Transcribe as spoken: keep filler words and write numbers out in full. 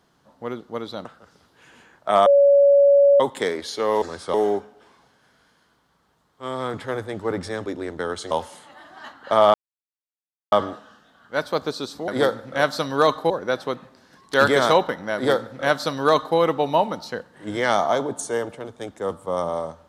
What is, what is that? Uh, okay, so, so uh, I'm trying to think what example completely embarrassing. Uh, um, That's what this is for. Yeah, have some real quote. That's what Derek yeah, is hoping, that yeah, we have some real quotable moments here. Yeah, I would say, I'm trying to think of... Uh,